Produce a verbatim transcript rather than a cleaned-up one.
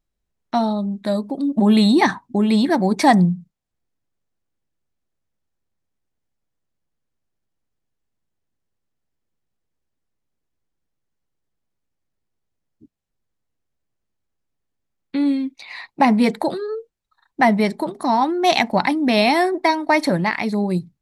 Ờ, tớ cũng bố Lý à? Bố Lý và bố Trần. Ừm, Bản Việt cũng bản Việt cũng có mẹ của anh bé đang quay trở lại rồi.